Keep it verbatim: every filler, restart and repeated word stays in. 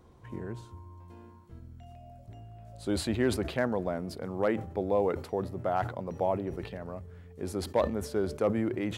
appears. So you see here's the camera lens, and right below it towards the back on the body of the camera is this button that says W H